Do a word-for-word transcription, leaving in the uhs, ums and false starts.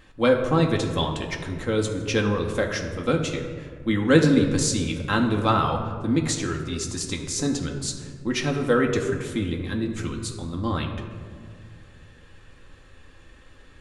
Where private advantage concurs with general affection for virtue, we readily perceive and avow the mixture of these distinct sentiments, which have a very different feeling and influence on the mind.